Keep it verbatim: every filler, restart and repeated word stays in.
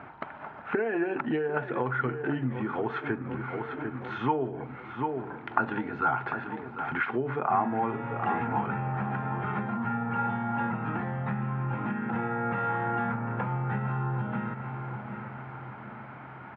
werdet ihr das auch schon irgendwie rausfinden. rausfinden. So, so. Also wie gesagt, also wie gesagt für die Strophe A-Moll, A-Moll.